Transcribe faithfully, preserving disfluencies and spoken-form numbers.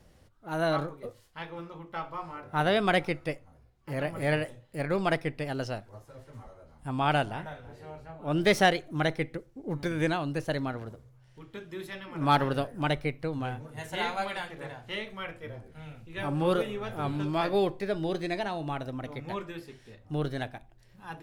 ಅದ ಹಾಗೆ ಒಂದು ಹುಟ್ಟಹಬ್ಬ ಮಾಡಿ ಅದವೇ ಮಡಕಿಟ್ಟೆ ಎರಡು ಎರಡು ಎರಡೂ ಮಡಕಿಟ್ಟೆ ಅಲ್ಲ ಸರ್, ಮಾಡಲ್ಲ. ಒಂದೇ ಸಾರಿ ಮಡಕಿಟ್ಟು ಹುಟ್ಟಿದ ದಿನ ಒಂದೇ ಸಾರಿ ಮಾಡಿಬಿಡ್ದು, ಹುಟ್ಟಿದ ದಿವಸನೇ ಮಾಡಿಬಿಡ್ದು ಮಡಕಿಟ್ಟು. ಹೇಗೆ ಮಾಡ್ತೀರಾ? ಈಗ ಮೂರು ಮಗು ಹುಟ್ಟಿದ ಮೂರು ದಿನಕ್ಕೆ ನಾವು ಮಾಡೋದು ಮಡಕಿಟ್ಟು, ಮೂರು ದಿವಸಕ್ಕೆ ಮೂರು ದಿನಕ್ಕೆ